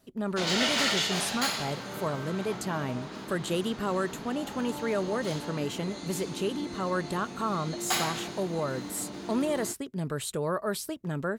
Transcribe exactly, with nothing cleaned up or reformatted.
Number limited edition smart bed for a limited time. For J D Power twenty twenty-three award information, visit j d power dot com slash awards. Only at a Sleep Number store or sleep number